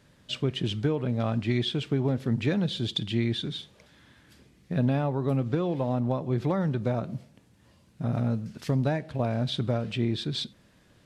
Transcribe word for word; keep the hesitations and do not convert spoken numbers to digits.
which is building on Jesus. We went from Genesis to Jesus, and now we're going to build on what we've learned about uh, from that class about Jesus.